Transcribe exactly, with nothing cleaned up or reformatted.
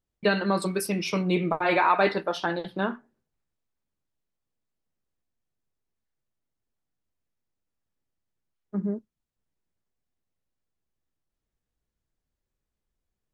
Dann immer so ein bisschen schon nebenbei gearbeitet wahrscheinlich, ne? Mhm.